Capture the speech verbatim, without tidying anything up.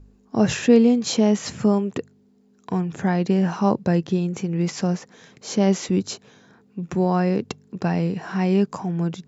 Australian shares firmed on Friday helped by gains in resource shares which buoyed by higher commodity